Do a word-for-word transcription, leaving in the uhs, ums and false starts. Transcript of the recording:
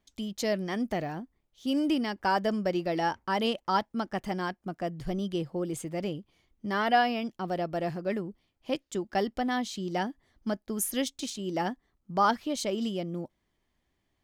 teacher ನಂತರ, ಹಿಂದಿನ ಕಾದಂಬರಿಗಳ ಅರೆ-ಆತ್ಮಕಥನಾತ್ಮಕ ಧ್ವನಿಗೆ ಹೋಲಿಸಿದರೆ ನಾರಾಯಣ್ ಅವರ ಬರಹಗಳು ಹೆಚ್ಚು ಕಲ್ಪನಾಶೀಲ ಮತ್ತು ಸೃಷ್ಟಿಶೀಲ ಬಾಹ್ಯ ಶೈಲಿಯನ್ನು